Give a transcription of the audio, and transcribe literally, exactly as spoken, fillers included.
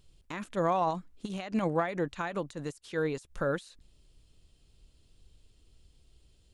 After all, he had no right or title to this curious purse.